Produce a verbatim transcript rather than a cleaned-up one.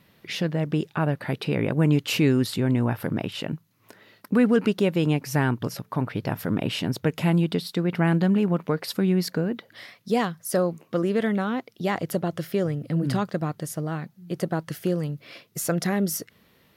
should there be other criteria when you choose your new affirmation? We will be giving examples of concrete affirmations, but can you just do it randomly? What works for you is good? Yeah. So believe it or not, yeah, it's about the feeling. And we mm. talked about this a lot. It's about the feeling. Sometimes